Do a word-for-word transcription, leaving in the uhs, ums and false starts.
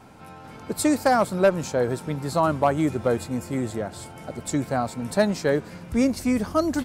The two thousand eleven show has been designed by you, the boating enthusiasts. At the two thousand ten show, we interviewed hundreds